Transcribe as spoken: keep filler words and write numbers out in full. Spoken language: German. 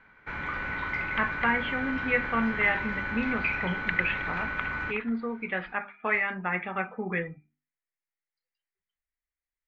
Abweichungen hiervon werden mit Minuspunkten bestraft, ebenso wie das Abfeuern weiterer Kugeln.